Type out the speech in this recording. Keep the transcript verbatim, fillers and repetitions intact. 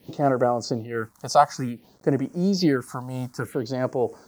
counterbalancing here, it's actually going to be easier for me to, for example,